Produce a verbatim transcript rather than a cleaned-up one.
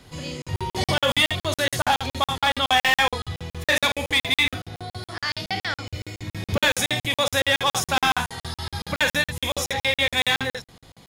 Eu vi que você estava com o Papai Noel. Fez algum pedido? Ainda não. O presente que você ia gostar. O presente que você queria ganhar nesse...